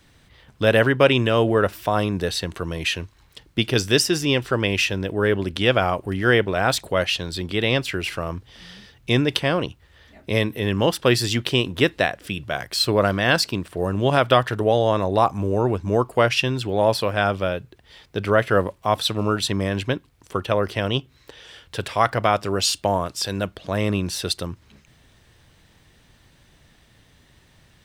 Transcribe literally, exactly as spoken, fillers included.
Let everybody know where to find this information, because this is the information that we're able to give out where you're able to ask questions and get answers from in the county. Yep. And, and in most places, you can't get that feedback. So what I'm asking for, and we'll have Doctor DeWall on a lot more with more questions. We'll also have uh, the Director of Office of Emergency Management for Teller County to talk about the response and the planning system.